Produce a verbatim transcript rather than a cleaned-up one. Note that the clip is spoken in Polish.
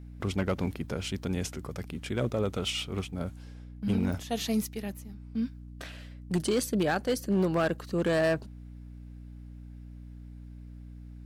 różne gatunki też i to nie jest tylko taki chill-out, ale też różne inne. Mm, szersza inspiracja. Mm? Gdzie jestem ja? To jest ten numer, który